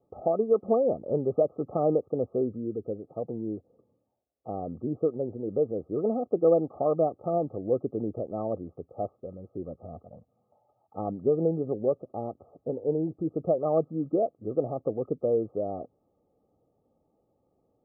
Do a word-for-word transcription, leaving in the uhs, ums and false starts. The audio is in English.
part of your plan. And this extra time it's going to save you because it's helping you um, do certain things in your business, you're going to have to go ahead and carve out time to look at the new technologies, to test them and see what's happening. Um, you're going to need to look at, in any piece of technology you get, you're going to have to look at those uh,